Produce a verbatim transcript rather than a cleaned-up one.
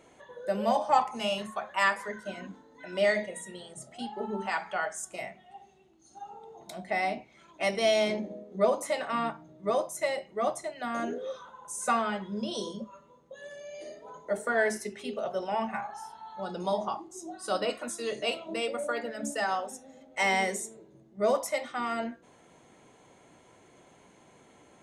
The Mohawk name for African Americans means people who have dark skin. Okay, and then Roten Roten Rotenan San Ni refers to people of the Longhouse or the Mohawks. So they consider they they refer to themselves as Rotenhan